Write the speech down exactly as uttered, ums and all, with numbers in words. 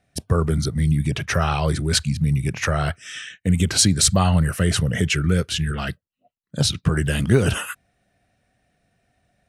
bourbons that mean you get to try. All these whiskeys mean you get to try. And you get to see the smile on your face when it hits your lips. And you're like, this is pretty dang good.